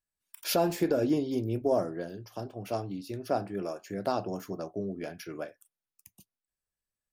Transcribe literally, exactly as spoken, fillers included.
山区的印裔尼泊尔人传统上已经占据了绝大多数的公务员职位。